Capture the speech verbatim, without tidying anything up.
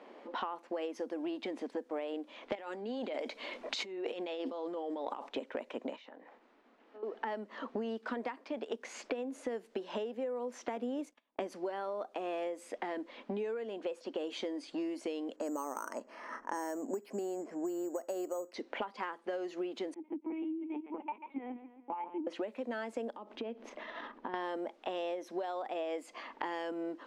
pathways or the regions of the brain that are needed to enable normal object recognition. Um, we conducted extensive behavioral studies as well as um, neural investigations using M R I, um, which means we were able to plot out those regions of the brain that were active while I was recognizing objects, um, as well as um,